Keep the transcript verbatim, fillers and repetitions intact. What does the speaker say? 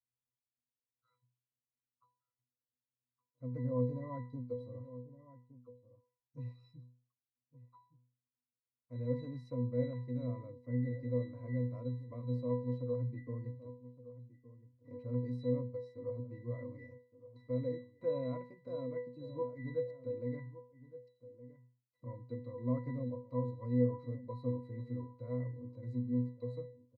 انت جوعتني قوي على الكبده بصراحه. انا يا باشا لسه امبارح كده على الفجر كده ولا حاجه، انت عارف بعد الساعه اتناشر الواحد بيجوع جدا. يعني مش عارف ايه السبب بس الواحد بيجوع قوي يعني. فلقيت آه، عارف انت باكت سجق كده في التلاجة، فقمت مطلعه كده ومقطعه صغير وشويه بصل وفلفل وبتاع، وقمت نازل بيهم في الطاسه.